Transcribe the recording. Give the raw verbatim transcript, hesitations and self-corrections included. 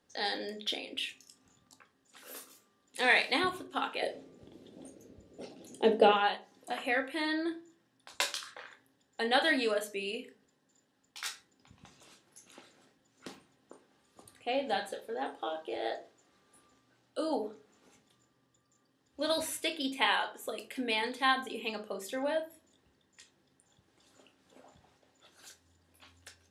and change. All right, now for the pocket. I've got a hairpin, another U S B. Okay, that's it for that pocket. Ooh, little sticky tabs, like command tabs that you hang a poster with.